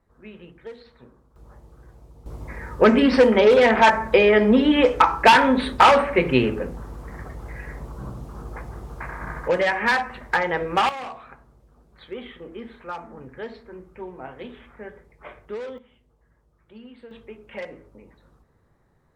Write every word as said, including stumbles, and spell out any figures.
wie die Christen. Und diese Nähe hat er nie ganz aufgegeben. Und er hat eine Mauer zwischen Islam und Christentum errichtet durch dieses Bekenntnis.